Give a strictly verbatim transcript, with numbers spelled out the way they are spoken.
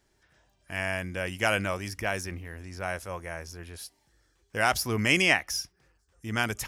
And uh, you got to know these guys in here, these I F L guys, they're just, they're absolute maniacs. The amount of